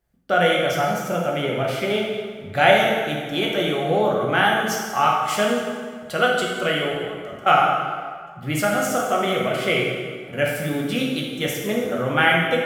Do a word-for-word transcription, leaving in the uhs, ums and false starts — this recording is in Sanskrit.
उत्तरैकसहस्रतमे वर्षे गैर् इत्येतयोः रोमान्स् आक्षन् चलच्चित्रयोः तथा द्विसहस्रतमे वर्षे रेफ्यूजी इत्यस्मिन् रोमान्टिक्